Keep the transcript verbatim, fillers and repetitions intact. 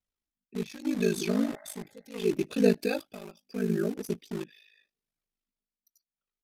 Les chenilles de ce genre sont protégées des prédateurs par leurs poils longs épineux.